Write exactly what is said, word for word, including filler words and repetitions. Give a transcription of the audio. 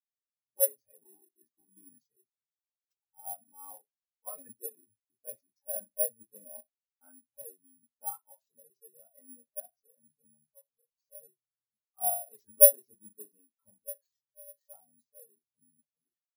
wavetable is called Unity. Um, now, what I'm going to do is basically turn everything off and play you that oscillator without any effects or anything on top of it. So uh, it's a relatively busy, complex uh, sound, so um,